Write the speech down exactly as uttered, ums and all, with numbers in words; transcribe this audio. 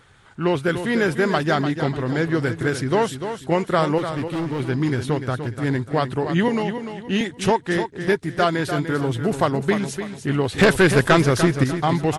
Los Delfines de Miami con promedio de tres y dos contra los Vikingos de Minnesota que tienen cuatro y uno, y choque de titanes entre los Buffalo Bills y los Jefes de Kansas City, ambos